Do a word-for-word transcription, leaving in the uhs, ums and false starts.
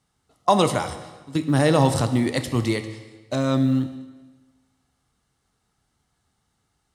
Andere vraag. Want mijn hele hoofd gaat nu explodeert. Um,